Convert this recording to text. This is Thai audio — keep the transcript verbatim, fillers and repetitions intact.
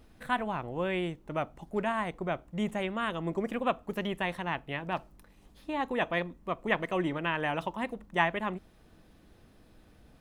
คาดหวังเว้ยแต่แบบพอกูได้กูแบบดีใจมากอะมึงกูไม่คิดว่าแบบกูจะดีใจขนาดเนี้ยแบบเฮียกูอยากไปแบบกูอยากไปเกาหลีมานานแล้วแล้วเขาก็ให้กูย้ายไปทำ